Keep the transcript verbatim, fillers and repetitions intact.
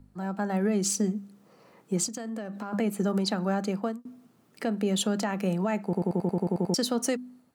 要搬来瑞士，也是真的八辈子都没想过要结婚，更别说嫁给外国。是说最